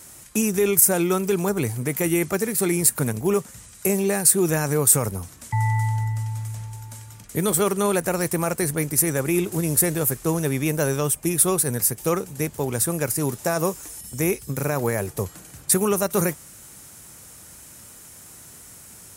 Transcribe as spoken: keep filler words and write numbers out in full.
y del Salón del Mueble de calle Patrick Solís con Angulo en la ciudad de Osorno. En Osorno, la tarde de este martes veintiséis de abril, un incendio afectó una vivienda de dos pisos en el sector de Población García Hurtado de Rahue Alto. Según los datos